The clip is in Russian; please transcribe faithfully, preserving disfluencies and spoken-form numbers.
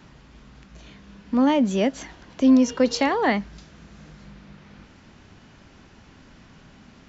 молодец, ты не скучала?